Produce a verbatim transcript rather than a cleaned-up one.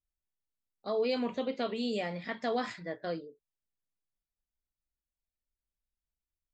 او هي مرتبطة بيه يعني، حتى واحدة طيب.